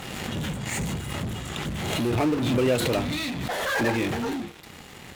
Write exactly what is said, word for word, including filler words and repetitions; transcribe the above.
दिखाओ बढ़िया थोड़ा देखिए